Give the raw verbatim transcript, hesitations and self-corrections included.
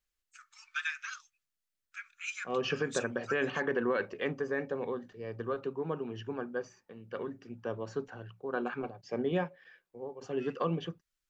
فجم بدغدغوا. فاهم؟ هي اه بتبقى شوف انت نبهت لي مسروقه. الحاجة دلوقتي، انت زي انت ما قلت هي دلوقتي جمل ومش جمل، بس انت قلت انت باصتها الكورة لأحمد عبد السميع وهو بصها لزيد. اول ما شفت